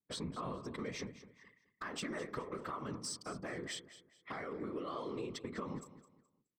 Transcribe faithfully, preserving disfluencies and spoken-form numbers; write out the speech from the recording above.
of the Commission, and she made a couple of comments about how we will all need to become